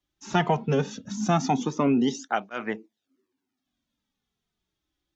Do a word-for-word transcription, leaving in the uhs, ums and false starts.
cinquante-neuf cinq cent soixante-dix à Bavay